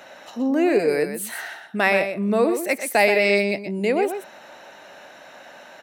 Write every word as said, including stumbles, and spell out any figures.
includes my most exciting, newest